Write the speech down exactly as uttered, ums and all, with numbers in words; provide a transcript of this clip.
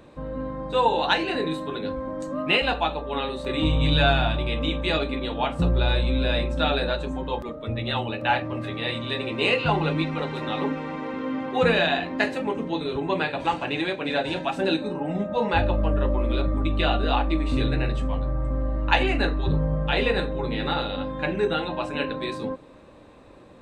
So eyeliner use பண்ணுங்க. நேரில் பார்க்க போனாலும் சரி, இல்ல நீங்க டிபியா வைக்கிறீங்க வாட்ஸ்அப்ல, இல்ல இன்ஸ்டால ஏதாச்சும் போட்டோ அப்லோட் பண்றீங்க, அவங்கள டேக் பண்றீங்க, இல்ல நீங்க நேரில் அவங்கள மீட் பண்ண போயிருந்தாலும் ஒரு டச்சப் மட்டும் போதுங்க. ரொம்ப மேக்கப்லாம் பண்ணிடவே பண்ணிடாதீங்க. பசங்களுக்கு ரொம்ப மேக்கப் பண்ற பொண்ணுங்களை பிடிக்காது, ஆர்டிபிஷியல்னு நினைச்சுப்பாங்க. ஐலைனர் போதும், ஐலைனர் போடுங்க. ஏன்னா கண்ணு தாங்க பசங்கள்கிட்ட பேசும்.